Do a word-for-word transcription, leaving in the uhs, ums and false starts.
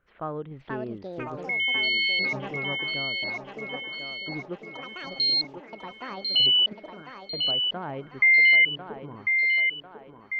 Followed his gaze. He was not the dog. He was looking side by side, head by side, head by side, head by side.